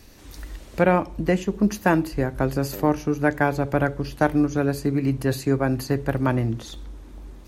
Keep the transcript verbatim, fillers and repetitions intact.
Però deixo constància que els esforços de casa per acostar-nos a la civilització van ser permanents.